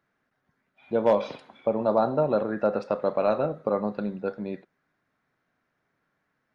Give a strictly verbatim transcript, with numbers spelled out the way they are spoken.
Llavors, per una banda, la realitat està preparada, però no tenim definit